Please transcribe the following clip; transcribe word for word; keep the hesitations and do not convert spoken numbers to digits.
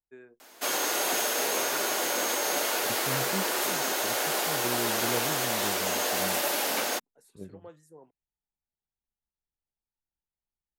de C'est un peu ça, c'est un peu ça de, de la vision des gens, pour moi. Ah, selon ma vision à moi.